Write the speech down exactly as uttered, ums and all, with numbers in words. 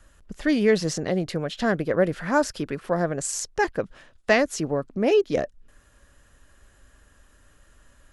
But three years isn't any too much time to get ready for housekeeping before having a speck of fancy work made yet.